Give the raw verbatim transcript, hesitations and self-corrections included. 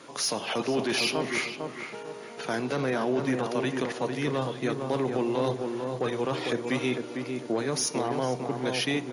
أقصى حدود الشر، فعندما يعود إلى طريق الفضيلة يقبله الله ويرحب به ويصنع معه كل شيء